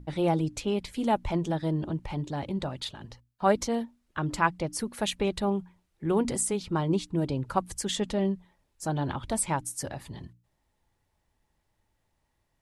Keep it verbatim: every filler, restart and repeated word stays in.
Realität vieler Pendlerinnen und Pendler in Deutschland. Heute, am Tag der Zugverspätung, lohnt es sich, mal nicht nur den Kopf zu schütteln, sondern auch das Herz zu öffnen.